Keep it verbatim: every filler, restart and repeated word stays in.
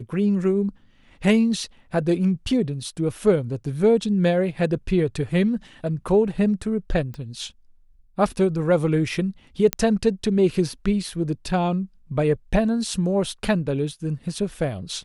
the green room, Haynes had the impudence to affirm that the Virgin Mary had appeared to him and called him to repentance. After the Revolution, he attempted to make his peace with the town by a penance more scandalous than his offence.